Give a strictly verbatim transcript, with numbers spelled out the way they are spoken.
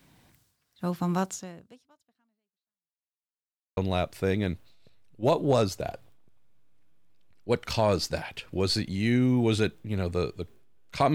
Zo van wat, uh, weet je wat? We gaan even... lap thing, and what was that? What caused that? Was it you? Was it, you know, the, the